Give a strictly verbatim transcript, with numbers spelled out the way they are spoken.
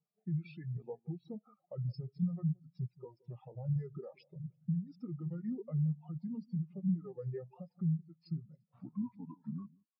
Решение вопроса обязательного медицинского страхования граждан. Министр говорил о необходимости реформирования абхазской медицины.